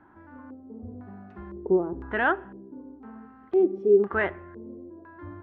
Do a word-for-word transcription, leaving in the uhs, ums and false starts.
quattro e cinque.